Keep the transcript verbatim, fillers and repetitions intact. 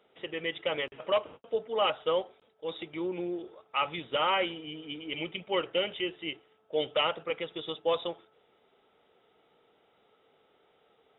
receber medicamento. A própria população conseguiu no, avisar e, e, e é muito importante esse contato para que as pessoas possam